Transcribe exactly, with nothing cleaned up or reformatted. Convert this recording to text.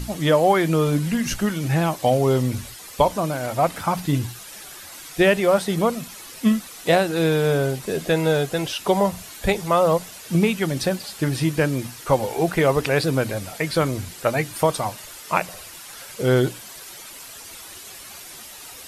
Vi er over i noget lys gylden her, og øhm, boblerne er ret kraftige. Det er de også i munden. Mm. Ja, øh, den, øh, den skummer pænt meget op. Medium intens, det vil sige, at den kommer okay op af glasset, men den er ikke sådan, den er ikke for travlt. Nej. Øh,